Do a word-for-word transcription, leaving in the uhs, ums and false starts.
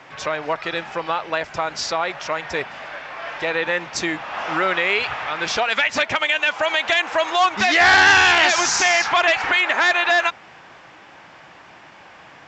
Try and work it in from that left-hand side, trying to get it into Rooney, and the shot eventually coming in there from again from long distance. Yes! It was saved, but it's been headed in.